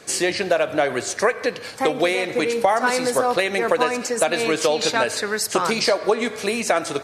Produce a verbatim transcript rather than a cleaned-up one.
decision that have now restricted Thank the way in which pharmacies were claiming for this that has resulted in this. So, Taoiseach, will you please answer the